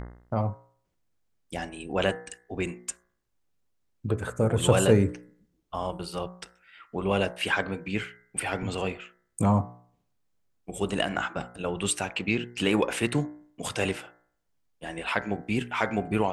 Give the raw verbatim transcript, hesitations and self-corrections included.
اه. يعني ولد وبنت. بتختار الشخصية. والولد، اه بالظبط، والولد في حجم كبير وفي حجم صغير. اه. وخد الأنح بقى، لو دوست على الكبير تلاقي وقفته مختلفة. يعني الحجم كبير، حجمه كبير